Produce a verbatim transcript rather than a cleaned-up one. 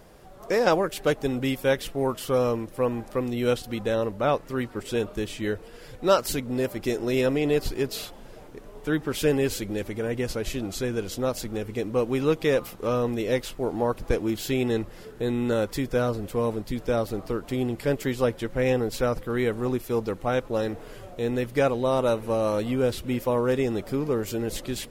Yeah, we're expecting beef exports um, from, from the U S to be down about three percent this year. Not significantly. I mean, it's it's three percent is significant. I guess I shouldn't say that it's not significant, but we look at um, the export market that we've seen in, in uh, two thousand twelve and two thousand thirteen, and countries like Japan and South Korea have really filled their pipeline, and they've got a lot of uh, U S beef already in the coolers, and it's just